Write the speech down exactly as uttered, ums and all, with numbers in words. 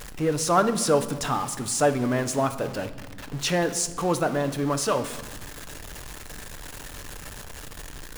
He had assigned himself the task of saving a man's life that day, and chance caused that man to be myself.